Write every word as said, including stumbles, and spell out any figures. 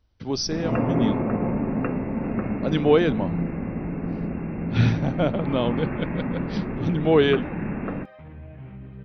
que você é um menino. Animou ele, irmão? Não, né? Animou ele.